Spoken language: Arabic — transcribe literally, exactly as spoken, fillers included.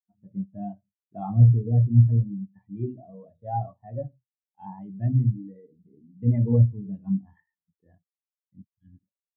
قصدك أنت لو عملت دلوقتي مثلا تحليل أو أشعة أو حاجة، هيبان ال- الدنيا جوه سودة غامقة. أنت-